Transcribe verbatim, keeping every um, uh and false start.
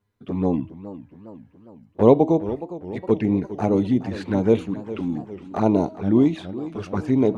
του νόμου. Ο Ρόμποκοπ, υπό την αρρωγή της συναδέλφου του Άννα Λούις, προσπαθεί να